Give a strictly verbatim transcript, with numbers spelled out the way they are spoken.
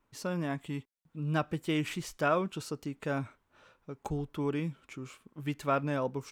sa nejaký napätejší stav, čo sa týka kultúry, či už výtvarnej alebo